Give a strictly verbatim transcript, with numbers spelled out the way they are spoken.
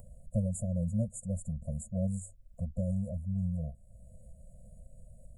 Fellow Shadow's next resting place was the Bay of New York.